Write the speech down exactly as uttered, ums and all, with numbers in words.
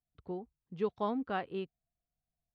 کو جو قوم کا ایک